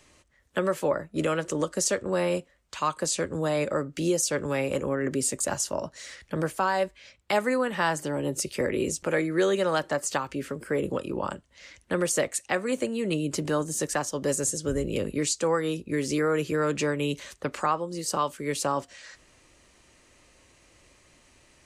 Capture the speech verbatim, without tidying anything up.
Number four, you don't have to look a certain way, talk a certain way, or be a certain way in order to be successful. Number five, everyone has their own insecurities, but are you really going to let that stop you from creating what you want? Number six, everything you need to build a successful business is within you. Your story, your zero to hero journey, the problems you solve for yourself.